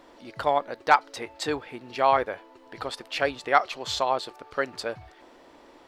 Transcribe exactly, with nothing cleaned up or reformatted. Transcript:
you can't adapt it to hinge either, because they've changed the actual size of the printer